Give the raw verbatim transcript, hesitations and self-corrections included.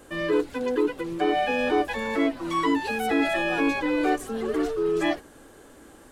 Idź sobie zobaczyć.